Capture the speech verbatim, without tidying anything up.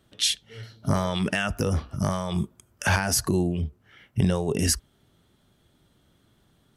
Um, after um, high school, you know, it's